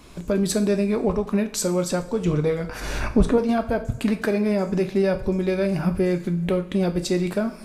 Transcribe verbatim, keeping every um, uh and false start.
Permission दे देंगे, auto connect server से आपको जोड़ देगा। उसके बाद यहाँ पे आप क्लिक करेंगे, यहाँ पे देख लीजिए आपको मिलेगा यहाँ पे एक डॉट यहाँ पे चेरी का